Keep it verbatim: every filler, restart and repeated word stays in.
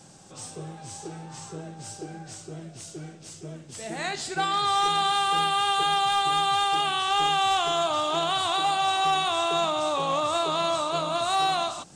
بهش را